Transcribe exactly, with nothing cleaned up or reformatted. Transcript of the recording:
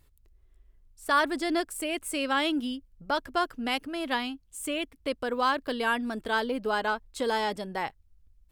सार्वजनक सेह्त सेवाएं गी बक्ख बक्ख मैह्‌कमें राहें सेह्त ते परोआर कल्याण मंत्रालय द्वारा चलाया जंदा ऐ।